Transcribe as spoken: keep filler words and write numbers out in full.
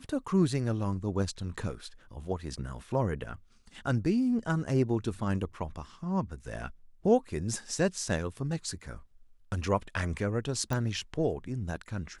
After cruising along the western coast of what is now Florida, and being unable to find a proper harbor there, Hawkins set sail for Mexico and dropped anchor at a Spanish port in that country.